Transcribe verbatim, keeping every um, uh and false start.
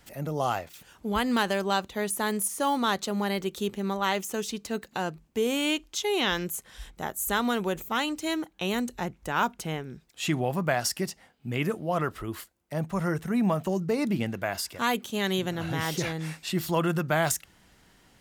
and alive. One mother loved her son so much and wanted to keep him alive, so she took a big chance that someone would find him and adopt him. She wove a basket, made it waterproof, and put her three-month-old baby in the basket. I can't even imagine. Uh, yeah. She floated the basket